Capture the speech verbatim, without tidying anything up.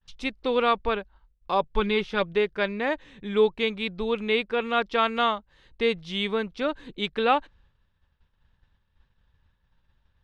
निश्चत तौरा पर अपने शब्दें कन्नै लोकें गी दूर नेईं करना चाह्न्नां ते जीवन च इक्कला